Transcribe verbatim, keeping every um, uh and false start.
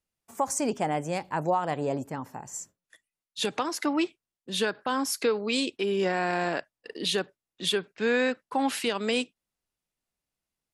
forcer les Canadiens à voir la réalité en face? Je pense que oui. Je pense que oui. Et euh, je, je peux confirmer